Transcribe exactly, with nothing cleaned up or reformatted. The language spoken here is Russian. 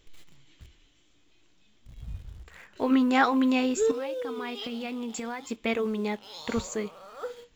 у меня у меня есть майка майка я не дела теперь у меня трусы